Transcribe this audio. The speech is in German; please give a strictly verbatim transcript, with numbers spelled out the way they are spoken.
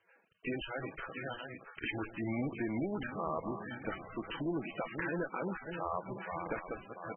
die Entscheidung treffen. Ich muss die, den Mut haben, das zu tun, und ich darf keine Angst haben, dass das